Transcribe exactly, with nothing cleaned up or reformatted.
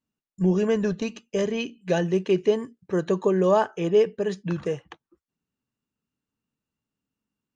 Mugimendutik herri galdeketen protokoloa ere prest dute.